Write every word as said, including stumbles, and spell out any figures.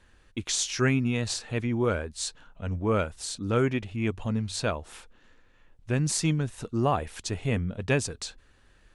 Extraneous heavy words and worths loaded he upon himself. Then seemeth life to him a desert.